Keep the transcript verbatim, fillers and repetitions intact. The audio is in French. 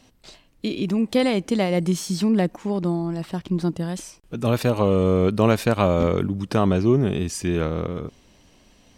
Et, et donc, quelle a été la, la décision de la Cour dans l'affaire qui nous intéresse ? Dans l'affaire, euh, dans l'affaire euh, Louboutin Amazon, et c'est, euh,